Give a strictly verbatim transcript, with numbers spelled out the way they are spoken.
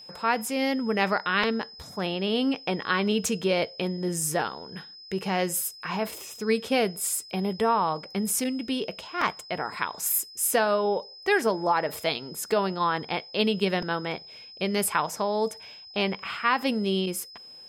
AirPods in whenever I'm planning and I need to get in the zone because I have three kids and a dog and soon to be a cat at our house. So there's a lot of things going on at any given moment in this household, and having these